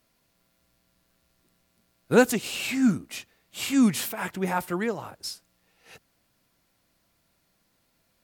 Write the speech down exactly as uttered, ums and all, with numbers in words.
And that's a huge, huge fact we have to realize.